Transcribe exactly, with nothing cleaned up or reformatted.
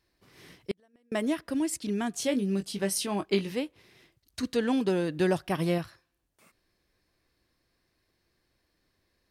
Et de la même manière, comment est-ce qu'ils maintiennent une motivation élevée tout au long de, de leur carrière ?